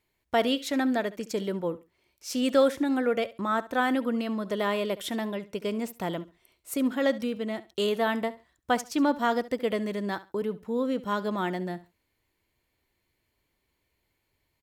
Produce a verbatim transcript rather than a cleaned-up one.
പരീക്ഷണം നടത്തി ചെല്ലുമ്പോൾ ശീതോഷ്ണങ്ങളുടെ മാത്രാനുഗുണ്യം മുതലായ ലക്ഷണങ്ങൾ തികഞ്ഞ സ്ഥലം സിംഹളദ്വീപിന് ഏതാണ്ട് പശ്ചിമഭാഗത്ത് കിടന്നിരുന്ന ഒരു ഭൂവിഭാഗമാണെന്ന്